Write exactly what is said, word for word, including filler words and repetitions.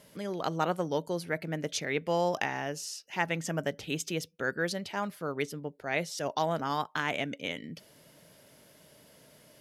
A lot of the locals recommend the Cherry Bowl as having some of the tastiest burgers in town for a reasonable price. So all in all, I am in.